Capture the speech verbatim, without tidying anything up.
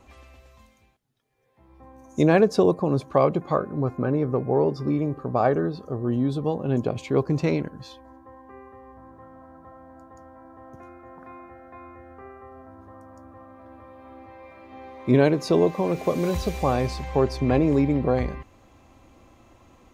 United Silicon is proud to partner with many of the world's leading providers of reusable and industrial containers. United Silicon Equipment and Supplies supports many leading brands.